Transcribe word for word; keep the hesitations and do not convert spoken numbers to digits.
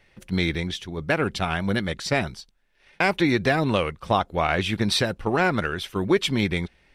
meetings to a better time when it makes sense. After you download Clockwise, you can set parameters for which meetings